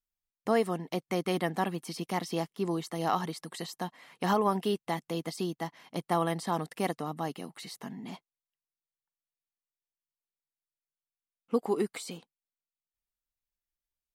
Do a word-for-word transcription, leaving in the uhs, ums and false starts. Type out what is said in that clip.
Toivon, ettei teidän tarvitsisi kärsiä kivuista ja ahdistuksesta, ja haluan kiittää teitä siitä, että olen saanut kertoa vaikeuksistanne. Luku yksi.